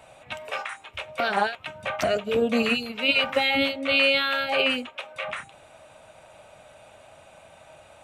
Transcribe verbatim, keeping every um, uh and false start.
तगड़ी भी पहने आई